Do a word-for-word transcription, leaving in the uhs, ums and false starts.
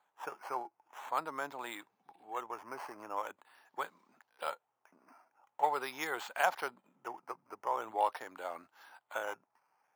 So, so fundamentally, what was missing, you know, it, when, uh, over the years after the, the, the Berlin Wall came down, uh,